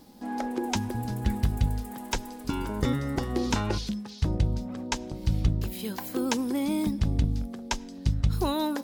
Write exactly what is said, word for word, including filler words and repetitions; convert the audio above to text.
If you're fooling, who